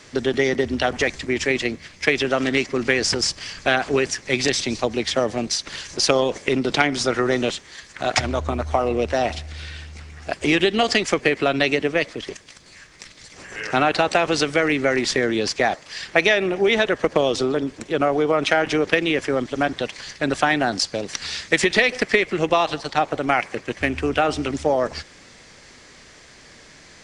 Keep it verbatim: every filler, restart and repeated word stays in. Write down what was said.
that the D A didn't object to be treating, treated on an equal basis uh, with existing public servants. So in the times that are in it, uh, I'm not going to quarrel with that. Uh, you did nothing for people on negative equity. And I thought that was a very, very serious gap. Again, we had a proposal, and you know, we won't charge you a penny if you implement it in the finance bill. If you take the people who bought at the top of the market between two thousand four